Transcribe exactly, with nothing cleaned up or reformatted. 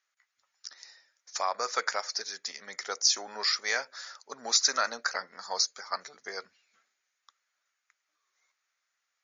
Faber verkraftete die Emigration nur schwer und musste in einem Krankenhaus behandelt werden.